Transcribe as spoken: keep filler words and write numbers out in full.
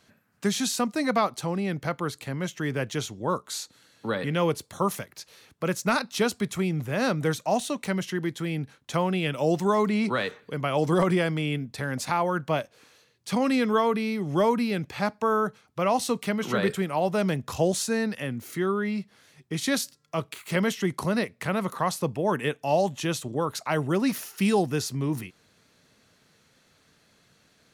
there's just something about Tony and Pepper's chemistry that just works. Right. You know, it's perfect. But it's not just between them. There's also chemistry between Tony and old Rhodey. Right. And by old Rhodey, I mean Terrence Howard. But Tony and Rhodey, Rhodey and Pepper, but also chemistry right. between all of them and Coulson and Fury. It's just a chemistry clinic kind of across the board. It all just works. I really feel this movie.